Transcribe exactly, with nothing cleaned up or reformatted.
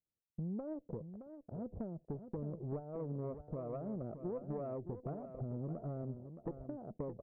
Market. I practiced in Raleigh, North Carolina. It was, at that time, um, the top of